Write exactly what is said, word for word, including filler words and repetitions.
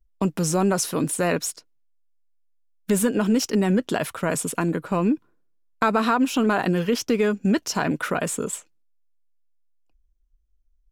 und besonders für uns selbst. Wir sind noch nicht in der Midlife-Crisis angekommen, aber haben schon mal eine richtige Mid-Time-Crisis.